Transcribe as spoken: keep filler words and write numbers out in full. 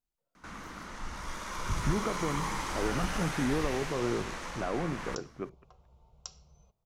Luca Toni además consiguió la Bota de Oro, la única del club.